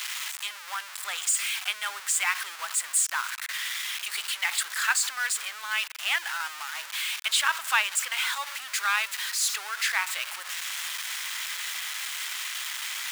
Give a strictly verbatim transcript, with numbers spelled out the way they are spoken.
in one place and know exactly what's in stock. You can connect with customers inline and online, and Shopify, it's going to help you drive store traffic with